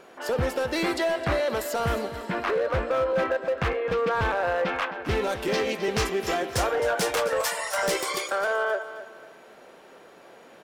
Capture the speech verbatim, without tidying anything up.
So Mister D J play my song, play my song and make me feel right. In a cave, me miss me flight, coming up and go to night.